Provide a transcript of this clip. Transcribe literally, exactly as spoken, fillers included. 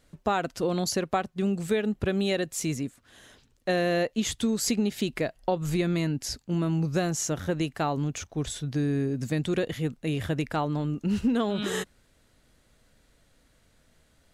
parte ou não ser parte de um governo, para mim era decisivo. Uh, isto significa, obviamente, uma mudança radical no discurso de, de Ventura, e radical não... não... Hum.